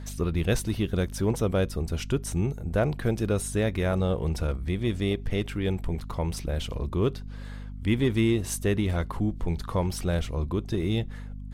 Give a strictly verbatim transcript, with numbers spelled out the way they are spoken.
oder die restliche Redaktionsarbeit zu unterstützen, dann könnt ihr das sehr gerne unter w w w punkt patreon punkt com slash allgood, w w w punkt steadyhq punkt com slash allgood punkt de